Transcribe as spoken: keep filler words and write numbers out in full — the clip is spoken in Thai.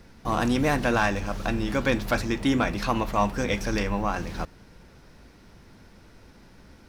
อ๋ออันนี้ไม่อันตรายเลยครับอันนี้ก็เป็น facility ใหม่ที่เข้ามาพร้อมเครื่องเอ็กซเรย์เมื่อวานเลยครับ